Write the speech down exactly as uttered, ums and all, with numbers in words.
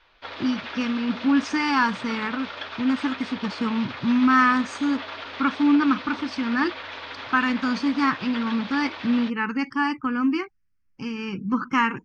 y que me impulse a hacer una certificación más eh, profunda, más profesional, para entonces ya en el momento de migrar de acá de Colombia, eh, buscar